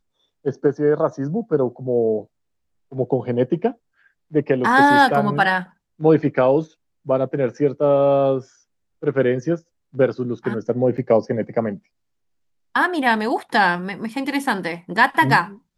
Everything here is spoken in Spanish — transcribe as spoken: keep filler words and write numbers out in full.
especie de racismo, pero como, como con genética, de que los ah, que sí están como para... modificados van a tener ciertas preferencias versus los que ah. no están modificados genéticamente. Ah, mira, me gusta, me, me está interesante. Gataca.